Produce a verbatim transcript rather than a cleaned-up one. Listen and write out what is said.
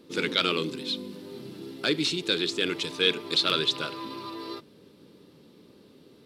cercana a Londres. Hay visitas este anochecer en sala de estar.